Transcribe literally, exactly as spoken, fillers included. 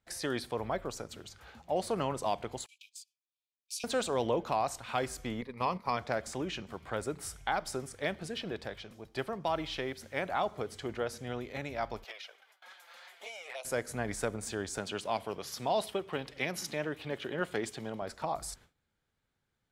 X-series photomicrosensors, also known as optical switches. Sensors are a low-cost, high-speed, non-contact solution for presence, absence, and position detection with different body shapes and outputs to address nearly any application. E E S X ninety-seven series sensors offer the smallest footprint and standard connector interface to minimize cost.